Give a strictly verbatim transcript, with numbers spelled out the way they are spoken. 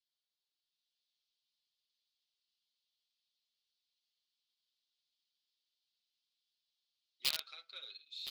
Ya kanka